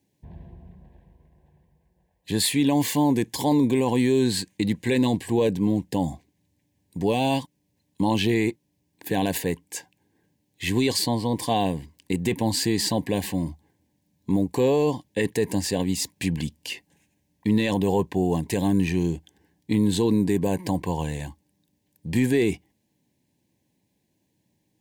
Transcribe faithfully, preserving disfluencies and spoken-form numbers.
Je suis l'enfant des Trente Glorieuses et du plein emploi de mon temps. Boire, manger, faire la fête. Jouir sans entrave et dépenser sans plafond. Mon corps était un service public. Une aire de repos, un terrain de jeu, une zone débat temporaire. Buvez,